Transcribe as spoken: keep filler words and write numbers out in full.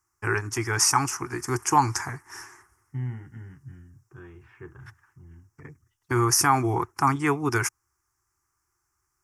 的人这个相处的这个状态。嗯嗯嗯，对，是的，嗯，对，就像我当业务的时候。